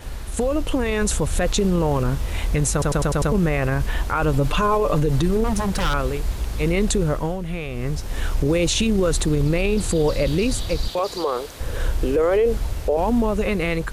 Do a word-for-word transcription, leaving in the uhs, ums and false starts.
Fuller plans for fetching Lorna in some, some, some, some manner out of the power of the dunes entirely and into her own hands, where she was to remain for at least a fourth month, learning all Mother and Annie